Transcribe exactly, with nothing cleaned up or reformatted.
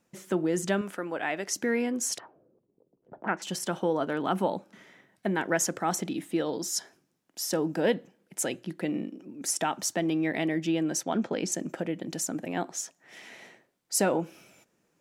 the wisdom from what I've experienced, that's just a whole other level. And that reciprocity feels so good. It's like you can stop spending your energy in this one place and put it into something else. So